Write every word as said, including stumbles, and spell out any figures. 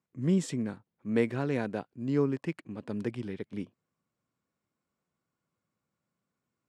ꯃꯤꯁꯤꯡꯅ ꯃꯦꯘꯥꯂꯌꯥꯗ ꯅꯤꯌꯣꯂꯤꯊꯤꯛ ꯃꯇꯝꯗꯒꯤ ꯂꯩꯔꯛꯂꯤ꯫